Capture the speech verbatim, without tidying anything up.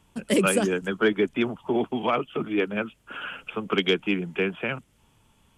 Exact. Noi ne pregătim cu valsul vienesc, sunt pregătiri intense.